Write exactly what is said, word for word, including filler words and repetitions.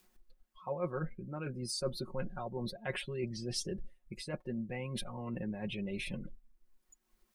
However, none of these subsequent albums actually existed, except in Bang's own imagination.